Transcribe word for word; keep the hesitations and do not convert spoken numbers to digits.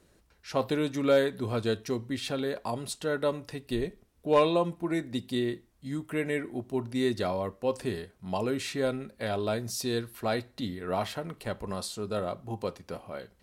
সতেরো জুলাই দু হাজার চব্বিশ সালে আমস্টারডাম থেকে কুয়ালালামপুরের দিকে ইউক্রেনের উপর দিয়ে যাওয়ার পথে মালয়েশিয়ান এয়ারলাইন্সের ফ্লাইটটি রাশিয়ান ক্ষেপণাস্ত্র দ্বারা ভূপাতিত হয়।